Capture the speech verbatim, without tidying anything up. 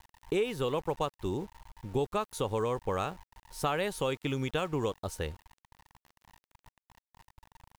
এই জলপ্ৰপাতটো গোকাক চহৰৰ পৰা চাৰে ছয় কিলোমিটাৰ দূৰত আছে।